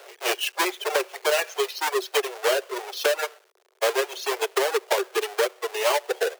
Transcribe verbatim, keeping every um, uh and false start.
it squeezed too much. You can actually see this getting wet in the center, and then you see the donor part getting wet from the alcohol.